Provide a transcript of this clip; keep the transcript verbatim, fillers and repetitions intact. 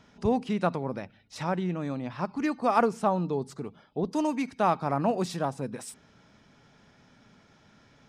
と聞いたところで、シャーリーのように迫力あるサウンドを作る音のビクターからのお知らせです。